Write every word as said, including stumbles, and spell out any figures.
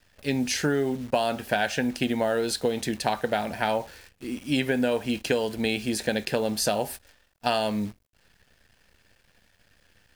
in true Bond fashion, Kidimaru is going to talk about how even though he killed me, he's going to kill himself. Um,